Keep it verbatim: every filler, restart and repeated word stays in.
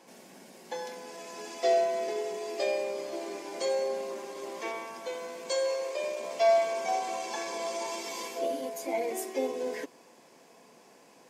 Has been